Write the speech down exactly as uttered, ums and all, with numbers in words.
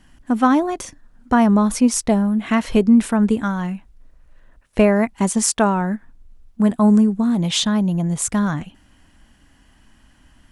A violet by a mossy stone half hidden from the eye, fair as a star when only one is shining in the sky.